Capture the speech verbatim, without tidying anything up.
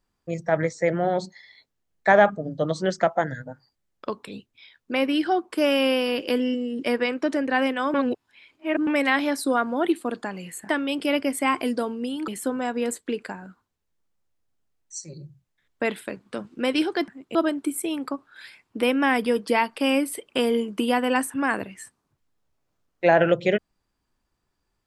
y establecemos cada punto, no se nos escapa nada. Ok. Me dijo que el evento tendrá de nombre un homenaje a su amor y fortaleza. También quiere que sea el domingo, eso me había explicado. Sí. Perfecto. Me dijo que el veinticinco de mayo, ya que es el Día de las Madres. Claro, lo quiero